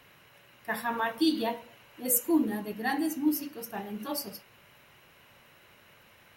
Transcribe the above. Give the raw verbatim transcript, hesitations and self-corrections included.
Cajamarquilla es cuna de grandes músicos talentosos.